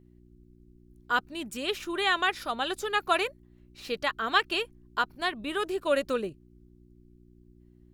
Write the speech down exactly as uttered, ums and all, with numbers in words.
আপনি যে সুরে আমার সমালোচনা করেন সেটা আমাকে আপনার বিরোধী করে তোলে।